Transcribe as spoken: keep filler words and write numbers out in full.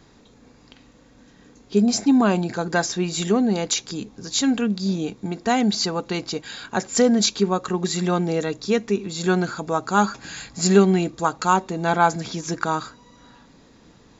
Я не снимаю никогда свои зеленые очки. Зачем другие? Метаемся вот эти оценочки вокруг, зеленые ракеты в зеленых облаках, зеленые плакаты на разных языках.